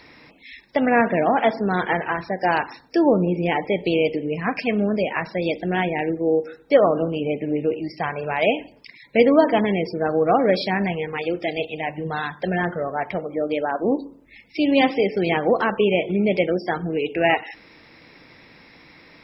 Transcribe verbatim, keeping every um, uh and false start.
သမ္မတကတော့ Asma al-Assad ကသူ့ကိုနေစရာအသစ်ပေးတဲ့သူတွေဟာခင်မွန်းတဲ့ Assad ရဲ့သမ္မတရာထူးကိုပြုတ်အောင်လုပ်နေတဲ့သူတွေလို့ယူဆနေပါတယ်။ဘယ်သူကကမ်းလှမ်းတယ်ဆိုတာကိုတော့ရုရှားနိုင်ငံမှာရုပ်သံနဲ့အင်တာဗျူးမှာသမ္မတကတော့ကထုတ်မပြောခဲ့ပါဘူး။ဆီးရီးယားစစ်အစိုးရကိုအားပေးတဲ့မြင့်မြတ်တဲ့လှုပ်ဆောင်မှုတွေအတွက်